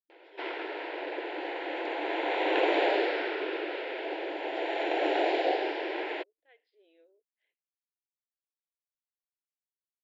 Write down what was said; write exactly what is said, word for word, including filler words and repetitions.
Tadinho.